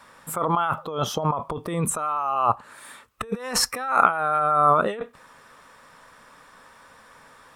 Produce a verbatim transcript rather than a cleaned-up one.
fermato, insomma, potenza tedesca, eh, e